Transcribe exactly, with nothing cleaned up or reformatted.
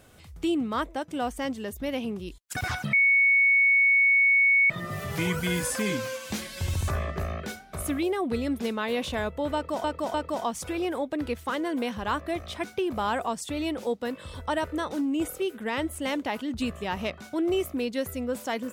तीन माह तक लॉस एंजलिस में रहेंगी। बीबीसी। सेरेना विलियम्स ने मारिया शारापोवा को, को, को ऑस्ट्रेलियन ओपन के फाइनल में हराकर छठी बार ऑस्ट्रेलियन ओपन और अपना उन्नीसवीं ग्रैंड स्लैम टाइटल जीत लिया है। उन्नीस मेजर सिंगल्स टाइटल